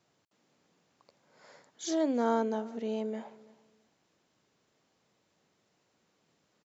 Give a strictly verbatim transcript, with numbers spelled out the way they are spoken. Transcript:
жена на время